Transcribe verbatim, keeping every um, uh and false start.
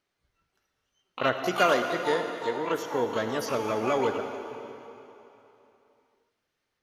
Praktika daiteke egurrezko gainazal lau-lauetan.